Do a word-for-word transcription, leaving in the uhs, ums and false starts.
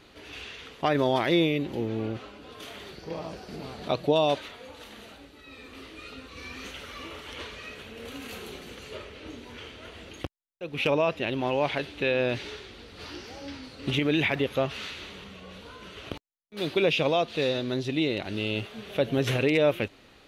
هاي مواعين و اكواب. اكو شغلات يعني مال واحد يجيبها للحديقة، من كلها شغلات منزلية يعني، فت مزهرية، فت